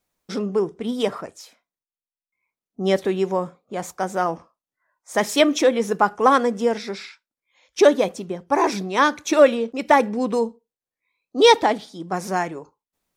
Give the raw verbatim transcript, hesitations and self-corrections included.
должен был приехать. Нету его, я сказал. Совсем, чё ли, за баклана держишь? Чё я тебе, порожняк, чё ли, метать буду? Нет, ольхи, базарю.